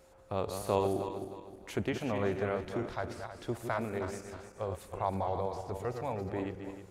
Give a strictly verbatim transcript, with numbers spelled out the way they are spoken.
Uh, so traditionally, there are two types, two families of crop models. The first one would be